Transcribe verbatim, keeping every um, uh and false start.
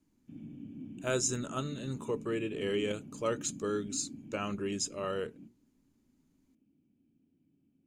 As an unincorporated area, Clarksburg's boundaries are